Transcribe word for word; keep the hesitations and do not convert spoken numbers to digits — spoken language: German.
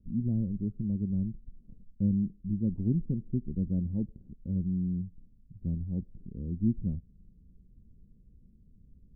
Eli und so schon mal genannt. Ähm, dieser Grundkonflikt oder sein Haupt, ähm, sein Hauptgegner, äh,